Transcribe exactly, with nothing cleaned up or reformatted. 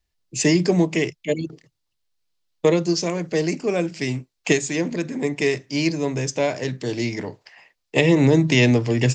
Sí, como que, pero, pero tú sabes, película al fin, que siempre tienen que ir donde está el peligro. Eh, no entiendo, porque